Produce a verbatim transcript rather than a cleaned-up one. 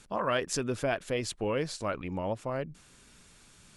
All right, said the fat-faced boy, slightly mollified.